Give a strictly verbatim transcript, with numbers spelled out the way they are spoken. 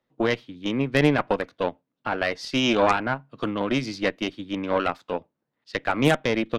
που έχει γίνει δεν είναι αποδεκτό, αλλά εσύ, Ιωάννα, γνωρίζεις γιατί έχει γίνει όλο αυτό. Σε καμία περίπτωση